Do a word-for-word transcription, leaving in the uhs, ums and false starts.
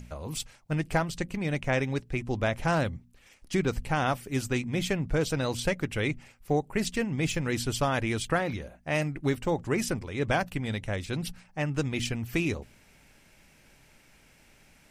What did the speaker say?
when it comes to communicating with people back home. Judith Calf is the Mission Personnel Secretary for Christian Missionary Society Australia, and we've talked recently about communications and the mission field.